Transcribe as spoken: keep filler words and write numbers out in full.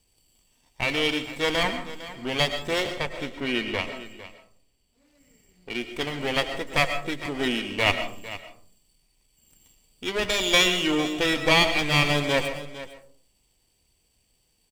അതിലൊരിക്കലും വിളക്ക് കത്തിക്കുകയില്ല, ഒരിക്കലും വിളക്ക് കത്തിക്കുകയില്ല. ഇവിടെ ലൈ യൂഖിദ എന്നാണ്